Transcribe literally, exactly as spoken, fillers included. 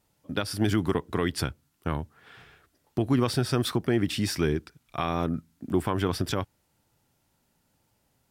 já se směřuju k rojce. Jo. Pokud vlastně jsem schopný vyčíslit a doufám, že vlastně třeba